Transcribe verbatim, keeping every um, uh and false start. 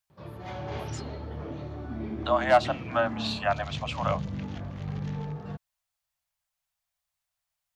آه، هي عشان ما مش يعني مش مشهورة أوي.